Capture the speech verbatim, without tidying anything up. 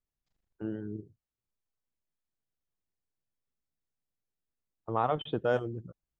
مم. ما اعرفش تايلاند.